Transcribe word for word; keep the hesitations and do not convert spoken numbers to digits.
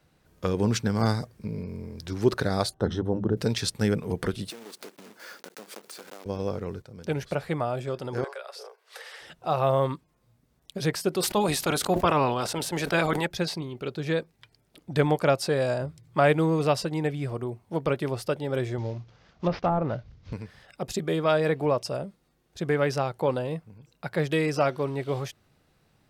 On už nemá důvod krást, takže on bude ten čestnej oproti těm ostatním. Tak tam fakt se hrávala roli. Tam ten už prachy má, že jo, ten nebude krást. A řekl jste to s tou historickou paralelou. Já si myslím, že to je hodně přesný, protože demokracie má jednu zásadní nevýhodu oproti ostatním režimům. Ona stárne. A přibývají regulace, přibývají zákony a každý zákon někoho